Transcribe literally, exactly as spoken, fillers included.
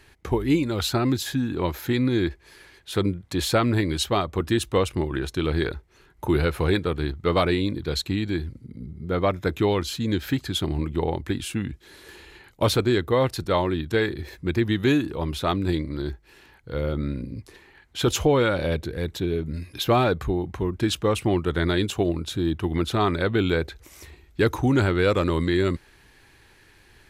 på en og samme tid at finde sådan det sammenhængende svar på det spørgsmål, jeg stiller her. Kunne jeg have forhindret det? Hvad var det egentlig, der skete? Hvad var det, der gjorde, at Signe fik det, som hun gjorde, og blev syg? Og så det, jeg gør til daglig i dag, med det, vi ved om sammenhængene, øhm, så tror jeg, at, at øh, svaret på, på det spørgsmål, der danner introen til dokumentaren, er vel, at jeg kunne have været der noget mere.